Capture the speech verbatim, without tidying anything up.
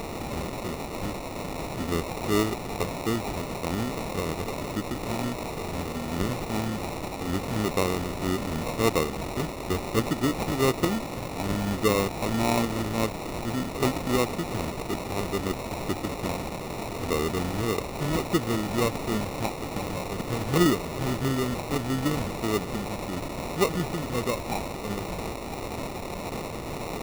What do you think I got?